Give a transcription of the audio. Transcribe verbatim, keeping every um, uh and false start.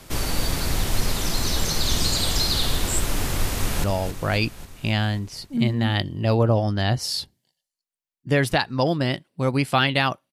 It all, right? And mm-hmm. in that know-it-allness, there's that moment where we find out